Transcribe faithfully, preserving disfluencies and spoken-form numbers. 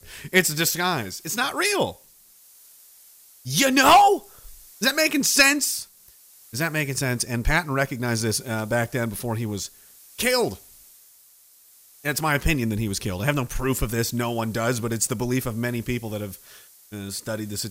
It's a disguise. It's not real. You know? Is that making sense? Is that making sense? And Patton recognized this uh, back then before he was killed. And it's my opinion that he was killed. I have no proof of this. No one does, but it's the belief of many people that have uh, studied this